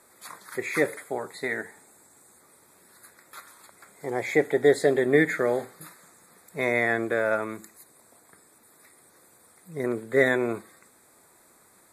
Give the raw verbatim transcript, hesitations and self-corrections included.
the shift forks here. And I shifted this into neutral, and um, and then